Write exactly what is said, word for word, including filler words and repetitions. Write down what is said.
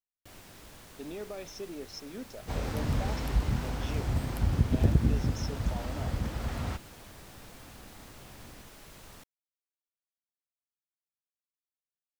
The nearby city of Ceuta had grown faster than Tangier, and business had fallen off.